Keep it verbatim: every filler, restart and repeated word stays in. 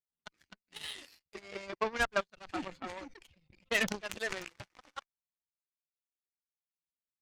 Eh, ponme un aplauso, Rafa, por favor. Que nunca se le ve.